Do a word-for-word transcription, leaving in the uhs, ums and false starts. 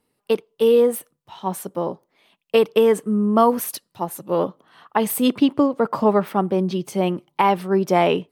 It is possible. It is most possible. I see people recover from binge eating every day.